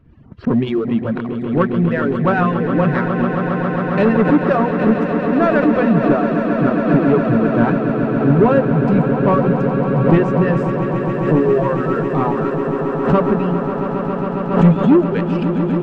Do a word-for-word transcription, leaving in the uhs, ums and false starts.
For me, it would be when I'm working there as well, what happened? And if you don't, and not everybody does, not completely okay with that, what defunct business or uh, company do you wish